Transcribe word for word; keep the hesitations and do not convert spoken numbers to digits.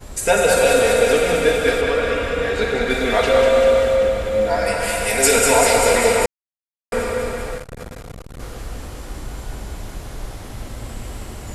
استنى سؤال، اذا كان ديت يعتبر يعني اذا كان ديت من عشرة يعني يعني نزل ألفين وعشرة تقريبا.